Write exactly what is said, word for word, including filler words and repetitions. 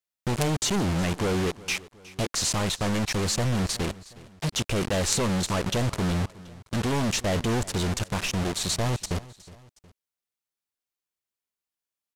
They too may grow rich, exercise financial ascendancy, educate their sons like gentlemen, and launch their daughters into fashionable society.